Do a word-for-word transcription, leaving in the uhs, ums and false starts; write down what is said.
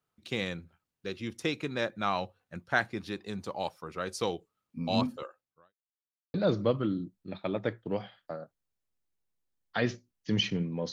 you can, that you've taken that now and package it into offers, right? So مهم. author, right? ايه الاسباب اللي خلتك تروح آه، عايز تمشي من مصر؟